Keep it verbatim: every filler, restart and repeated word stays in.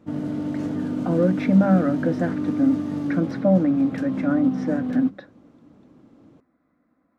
Orochimaru goes after them, transforming into a giant serpent.